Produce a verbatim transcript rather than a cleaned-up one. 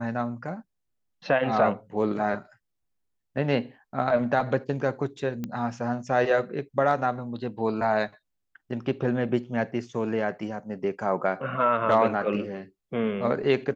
है ना उनका, आ, शहनशाह। बोल रहा है। नहीं नहीं, आ, अमिताभ बच्चन का कुछ आ, शहंशाह या एक बड़ा नाम है, मुझे बोल रहा है, जिनकी फिल्में बीच में आती, शोले आती है, आपने देखा होगा, हाँ हाँ डॉन बिल्कुल। आती है, हम्म। और एक